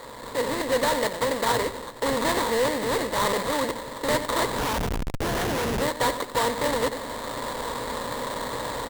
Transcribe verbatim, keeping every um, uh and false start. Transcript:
ਸਹੀ ਜਗ੍ਹਾ ਲੱਭਣ ਬਾਰੇ ਉਲਝਣ ਹੋਣ ਦੇ ਬਾਵਜੂਦ ਮੈਂ ਖੁਦ ਮੰਜ਼ਿਲ ਤੱਕ ਪਹੁੰਚਣ ਵਿੱਚ